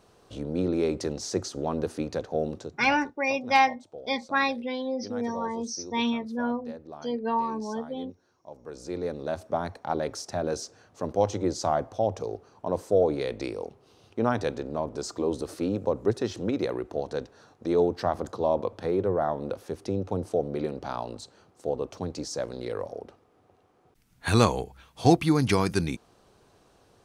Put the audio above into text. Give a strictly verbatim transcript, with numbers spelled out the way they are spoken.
humiliating six one defeat at home to I'm afraid that if my dreams realize they have no to go on living. Of Brazilian left-back Alex Telles from Portuguese side Porto on a four-year deal. United did not disclose the fee, but British media reported the Old Trafford club paid around fifteen point four million pounds for the twenty-seven-year-old. Hello, hope you enjoyed the news.